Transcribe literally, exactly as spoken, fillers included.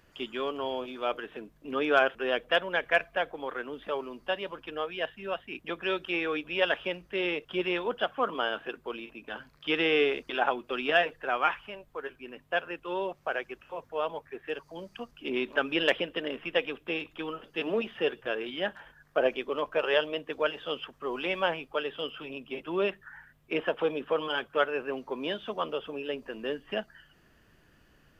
que yo no iba a present- no iba a redactar una carta como renuncia voluntaria porque no había sido así. Yo creo que hoy día la gente quiere otra forma de hacer política, quiere que las autoridades trabajen por el bienestar de todos para que todos podamos crecer juntos. Eh, también la gente necesita que usted, que uno esté muy cerca de ella para que conozca realmente cuáles son sus problemas y cuáles son sus inquietudes. Esa fue mi forma de actuar desde un comienzo cuando asumí la intendencia.